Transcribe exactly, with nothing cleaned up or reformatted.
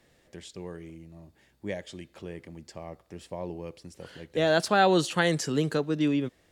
their story, you know, we actually click and we talk. There's follow-ups and stuff like that. Yeah, that's why I was trying to link up with you even